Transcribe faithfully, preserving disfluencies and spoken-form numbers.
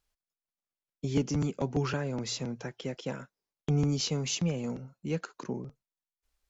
"Jedni oburzają się tak jak ja, inni się śmieją, jak król."